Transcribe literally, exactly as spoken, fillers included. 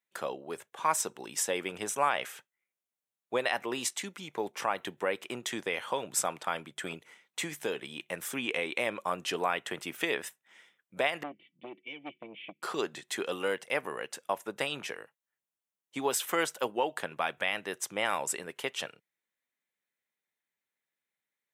with possibly saving his life. When at least two people tried to break into their home sometime between two thirty and three a m on July twenty-fifth, Bandage did everything she could to alert Everett of the danger. He was first awoken by Bandit's meows in the kitchen.